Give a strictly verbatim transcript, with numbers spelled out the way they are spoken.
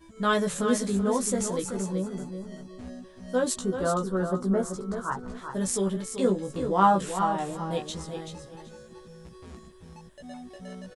Neither Felicity nor Cecily could have winged them. Those two girls were of a domestic type that assorted ill with the wildfire in nature's nature.